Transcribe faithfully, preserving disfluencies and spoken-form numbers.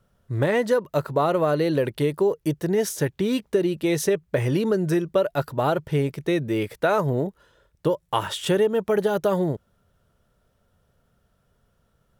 मैं जब अखबार वाले लड़के को इतने सटीक तरीके से पहली मंजिल पर अखबार फेंकते देखता हूँ तो आश्चर्य में पड़ जाता हूँ।